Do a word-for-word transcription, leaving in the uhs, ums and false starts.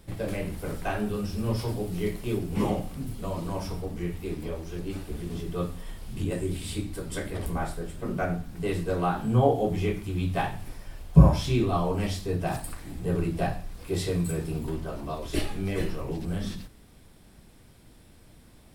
Per tant, doncs, no sóc objectiu, no, no, no sóc objectiu. Ja us he dit que fins i tot havia dirigit tots aquests màsters. Per tant, des de la no objectivitat, però sí la honestedat, de veritat, que sempre he tingut amb els meus alumnes,